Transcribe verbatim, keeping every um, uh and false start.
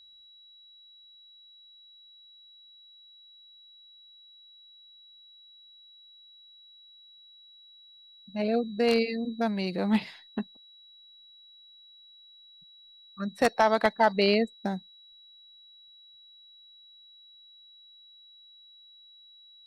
Meu Deus, amiga, mas onde você estava com a cabeça?